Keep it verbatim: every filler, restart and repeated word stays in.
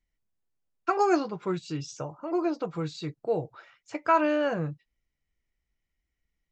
한국에서도 볼 수 있어. 한국에서도 볼 수 있고 색깔은